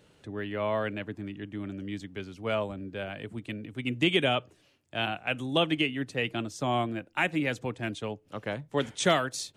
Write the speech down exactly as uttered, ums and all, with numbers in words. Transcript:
to where you are and everything that you're doing in the music biz as well. And uh, if we can if we can dig it up, uh, I'd love to get your take on a song that I think has potential okay. for the charts.